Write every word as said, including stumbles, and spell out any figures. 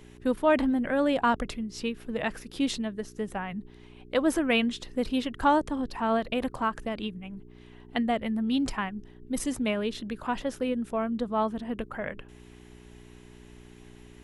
to afford him an early opportunity for the execution of this design, it was arranged that he should call at the hotel at eight o'clock that evening, and that in the meantime Missus Maylie should be cautiously informed of all that had occurred.